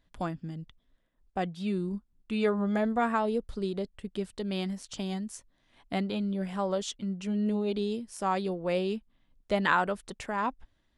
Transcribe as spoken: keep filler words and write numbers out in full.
appointment. But you, do you remember how you pleaded to give the man his chance, and in your hellish ingenuity saw your way then out of the trap?